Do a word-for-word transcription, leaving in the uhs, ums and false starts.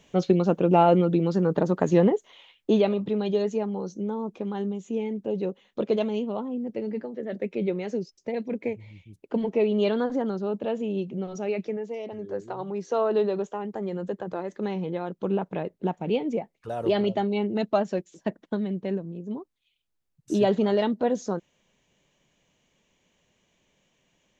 nos fuimos a otros lados, nos vimos en otras ocasiones. Y ya mi prima y yo decíamos, no, qué mal me siento yo, porque ella me dijo, ay, no tengo que confesarte que yo me asusté porque como que vinieron hacia nosotras y no sabía quiénes eran, entonces estaba Sí, muy solo y luego estaban tan llenos de tatuajes que me dejé llevar por la, pra- la apariencia. Y claro, a mí claro. también me pasó exactamente lo mismo. Y Sí, al final eran personas